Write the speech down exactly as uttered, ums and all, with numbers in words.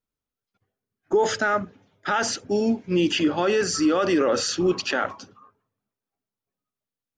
گفتم پس او نیکیهای زیادی را سود کرد.